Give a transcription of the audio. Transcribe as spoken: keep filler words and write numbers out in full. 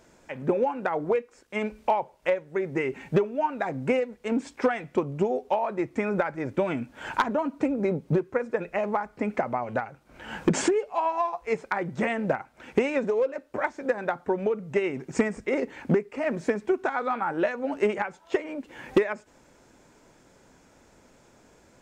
the one that wakes him up every day, the one that gave him strength to do all the things that he's doing. I don't think the, the president ever think about that. See all his agenda. He is the only president that promotes gays. Since he became, since two thousand eleven, he has changed, he has